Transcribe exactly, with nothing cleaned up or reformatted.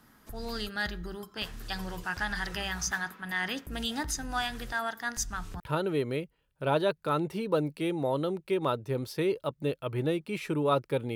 puluh lima ribu rupiah yang merupakan harga yang sangat menarik mengingat semua yang ditawarkan smartphone। अट्ठानवे में राजा कांथी बन के मौनम के माध्यम से अपने अभिनय की शुरुआत करनी